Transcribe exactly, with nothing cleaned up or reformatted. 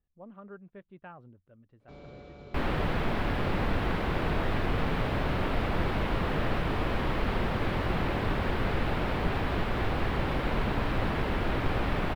one hundred fifty thousand of them, it is estimated.